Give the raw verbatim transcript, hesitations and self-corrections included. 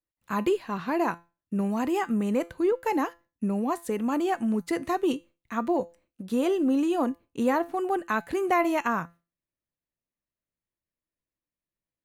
ᱟᱹᱰᱤ ᱦᱟᱦᱟᱲᱟ ! ᱱᱚᱶᱟ ᱨᱮᱭᱟᱜ ᱢᱮᱱᱮᱫ ᱦᱩᱭᱩᱜ ᱠᱟᱱᱟ ᱱᱚᱶᱟ ᱥᱮᱨᱢᱟ ᱨᱮᱭᱟᱜ ᱢᱩᱪᱟᱹᱫ ᱫᱷᱟᱹᱵᱤᱡ ᱟᱵᱚ ᱜᱮᱞ ᱢᱤᱞᱤᱭᱚᱱ ᱤᱭᱟᱨᱯᱷᱳᱱ ᱵᱚᱱ ᱟᱹᱠᱷᱨᱤᱧ ᱫᱟᱲᱮᱭᱟᱜᱼᱟ ᱾